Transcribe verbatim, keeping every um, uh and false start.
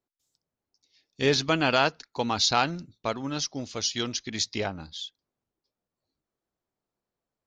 És venerat com a sant per unes confessions cristianes.